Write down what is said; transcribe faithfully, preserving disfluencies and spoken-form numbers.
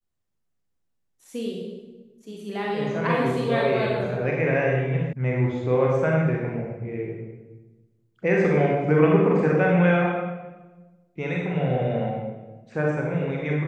Esa me Ay, sí, me gustó y a pesar acuerdo. de que era de niños, me gustó bastante, como que eso, como de pronto por ser tan nueva, tiene como, o sea, está como muy bien